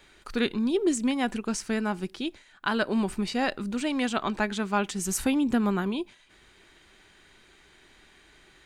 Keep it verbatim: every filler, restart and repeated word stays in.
który niby zmienia tylko swoje nawyki, ale umówmy się, w dużej mierze on także walczy ze swoimi demonami